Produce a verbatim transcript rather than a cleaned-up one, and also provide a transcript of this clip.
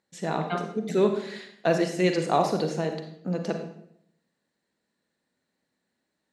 Ist ja Genau, auch gut ja. so. Also, ich sehe das auch so, dass halt 'ne Tab